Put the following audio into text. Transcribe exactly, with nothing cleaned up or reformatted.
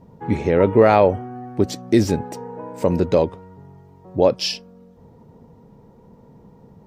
You hear a growl, which isn't from the dog. Watch.